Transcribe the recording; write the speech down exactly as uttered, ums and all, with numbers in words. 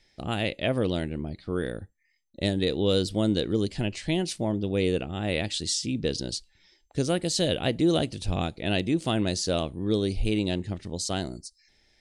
I ever learned in my career. And it was one that really kind of transformed the way that I actually see business. Because like I said, I do like to talk, and I do find myself really hating uncomfortable silence.